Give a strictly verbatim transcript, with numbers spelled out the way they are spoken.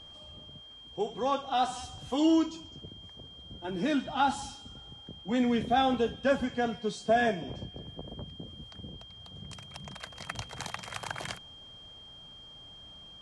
who brought us food and held us when we found it difficult to stand.